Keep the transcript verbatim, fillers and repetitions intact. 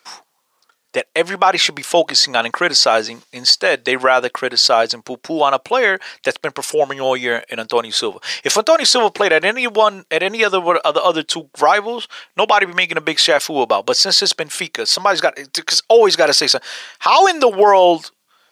that everybody should be focusing on and criticizing. Instead, they rather criticize and poo-poo on a player that's been performing all year in Antonio Silva. If Antonio Silva played at any one, at any other of the other two rivals, nobody be making a big shafu about. But since it's Benfica, somebody's got, because always got to say something. How in the world